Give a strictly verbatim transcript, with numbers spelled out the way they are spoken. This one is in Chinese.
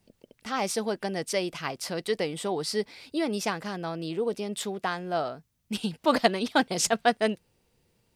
他还是会跟着这一台车，就等于说我是因为你想想看哦，你如果今天出单了，你不可能用你的身份证